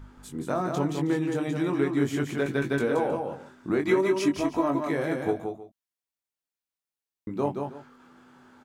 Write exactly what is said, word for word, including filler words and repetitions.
좋습니다. 점심 메뉴 정해주는 라디오쇼 기다리다요. 라디오는 쥐팍과 함께 곡도